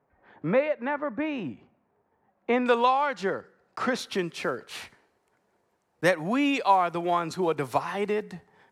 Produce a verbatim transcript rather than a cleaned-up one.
May it never be in the larger Christian church that we are the ones who are divided